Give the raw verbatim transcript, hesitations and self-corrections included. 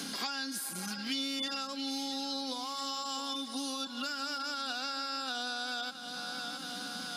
حسبي الله لا